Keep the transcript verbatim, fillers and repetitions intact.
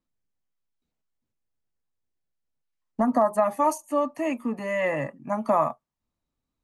なんか、ザ・ファーストテイクで、なんか、